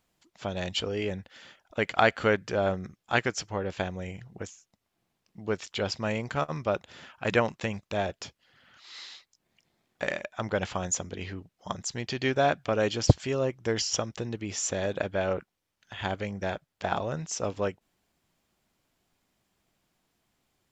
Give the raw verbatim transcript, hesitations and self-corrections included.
financially, and like I could um, I could support a family with with just my income, but I don't think that uh, I'm going to find somebody who wants me to do that. But I just feel like there's something to be said about having that balance of like